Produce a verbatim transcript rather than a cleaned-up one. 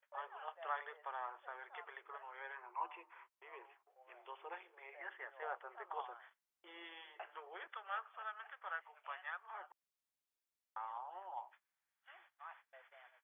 algunos trailers para saber qué película me voy a ver en la noche. ¿Vives? En dos horas y media se hace bastante cosas. Y lo voy a tomar solamente para acompañarnos a... No.